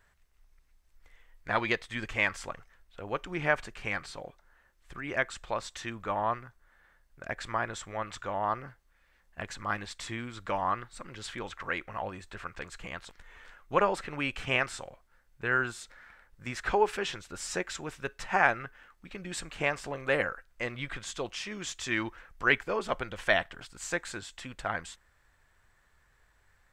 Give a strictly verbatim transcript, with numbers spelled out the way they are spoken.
Now we get to do the canceling. So what do we have to cancel? three x plus two gone. The x minus one's gone. X minus two's gone. Something just feels great when all these different things cancel. What else can we cancel? There's these coefficients, the six with the ten. We can do some canceling there. And you could still choose to break those up into factors. The six is two times